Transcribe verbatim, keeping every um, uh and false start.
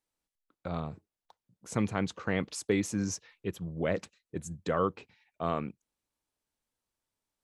uh, sometimes cramped spaces. It's wet. It's dark. Um,